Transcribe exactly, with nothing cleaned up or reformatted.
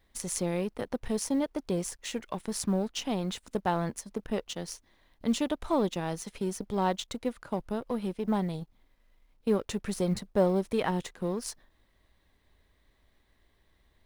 necessary that the person at the desk should offer small change for the balance of the purchase, and should apologize if he is obliged to give copper or heavy money. He ought to present a bill of the articles,